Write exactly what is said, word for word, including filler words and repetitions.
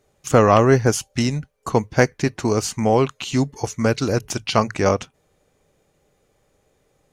Ferrari has been compacted to a small cube of metal at the junkyard.